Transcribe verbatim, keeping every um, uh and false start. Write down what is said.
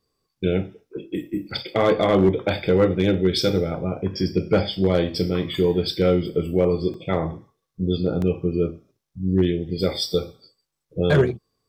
You know, it, it, I, I would echo everything everybody said about that. It is the best way to make sure this goes as well as it can and doesn't end up as a real disaster. Um, Eric,